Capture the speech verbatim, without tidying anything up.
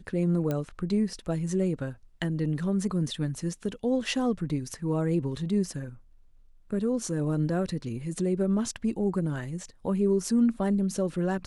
claim the wealth produced by his labor, and in consequence to insist that all shall produce who are able to do so. But also undoubtedly his labor must be organized, or he will soon find himself relapsing